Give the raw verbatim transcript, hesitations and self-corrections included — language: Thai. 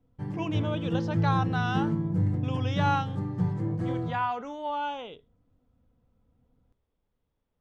พรุ่งนี้ไม่มาหยุดราชการนะรู้หรือยังหยุดยาวด้วย